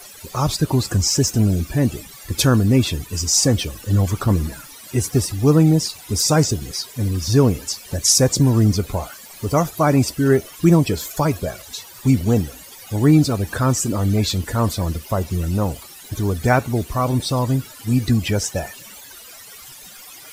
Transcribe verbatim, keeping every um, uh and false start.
With obstacles consistently impending, determination is essential in overcoming them. It's this willingness, decisiveness, and resilience that sets Marines apart. With our fighting spirit, we don't just fight battles, we win them. Marines are the constant our nation counts on to fight the unknown. And through adaptable problem solving, we do just that.